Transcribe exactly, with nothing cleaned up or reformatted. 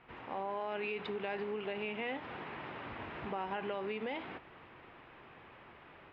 और ये झूला झूल रहे हैं बाहर लॉबी में।